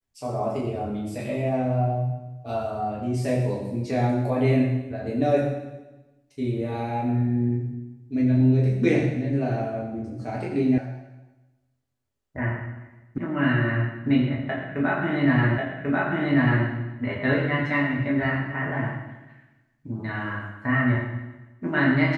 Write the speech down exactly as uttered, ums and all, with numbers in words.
Sau đó thì ờ, mình sẽ ờ, đi xe của Phương Trang qua đêm là đến nơi. Thì à, mình là một người thích biển nên là mình cũng khá thích đi nha. À, nhưng mà mình lại tận phía Bắc hay là phía Bắc hay là để tới Nha Trang thì xem ra cũng khá là, ừ, à, xa nhỉ. Nhưng mà Nha